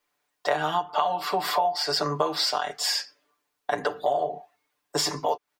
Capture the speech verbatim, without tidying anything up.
There are powerful forces on both sides, and the war is important.